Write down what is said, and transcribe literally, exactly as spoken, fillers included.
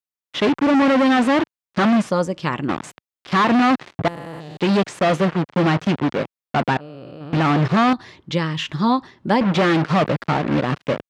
شیپور مورد نظر همون ساز کرناست. کرنا در یک ساز حکومتی بوده و بر اعلان‌ها، جشن‌ها و جنگ‌ها به کار می‌رفته.